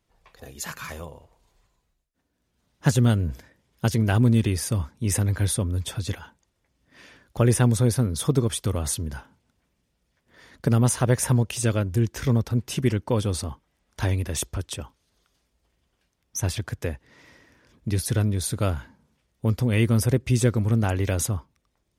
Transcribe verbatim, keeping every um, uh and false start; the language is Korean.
그냥 이사 가요. 하지만 아직 남은 일이 있어 이사는 갈 수 없는 처지라 관리사무소에선 소득 없이 돌아왔습니다. 그나마 사백삼 호 기자가 늘 틀어놓던 티비를 꺼줘서 다행이다 싶었죠. 사실 그때 뉴스란 뉴스가 온통 A건설의 비자금으로 난리라서